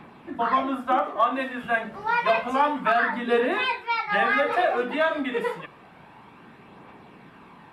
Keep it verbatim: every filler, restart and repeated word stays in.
Babanızdan, annenizden yapılan vergileri devlete ödeyen birisiniz.